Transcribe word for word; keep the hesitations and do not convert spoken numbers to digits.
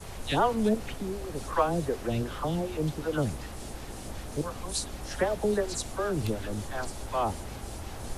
Down went Pew with a cry that rang high into the night. Her host trampled and spurned him and passed by.